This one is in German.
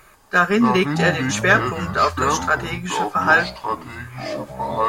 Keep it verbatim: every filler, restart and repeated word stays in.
Darin legt er den Schwerpunkt auf das strategische Verhalten.